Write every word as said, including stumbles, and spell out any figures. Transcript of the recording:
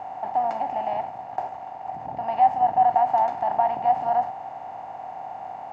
तळून घेतलेले आहेत. तुम्ही गॅसवर करत असाल तर बारीक गॅसवरच